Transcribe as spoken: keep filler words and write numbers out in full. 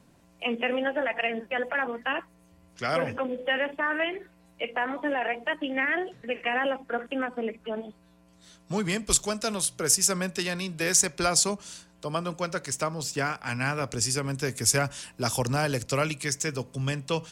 en términos de la credencial para votar. Claro. Porque como ustedes saben, estamos en la recta final de cara a las próximas elecciones. Muy bien, pues cuéntanos precisamente, Janine, de ese plazo, tomando en cuenta que estamos ya a nada precisamente de que sea la jornada electoral y que este documento